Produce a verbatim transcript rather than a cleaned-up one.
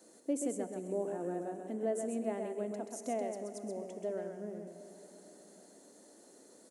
They said nothing more, however, and Leslie and Annie went upstairs once more to their own room.